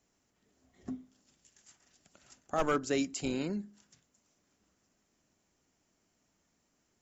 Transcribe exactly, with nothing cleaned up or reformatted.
Proverbs eighteen.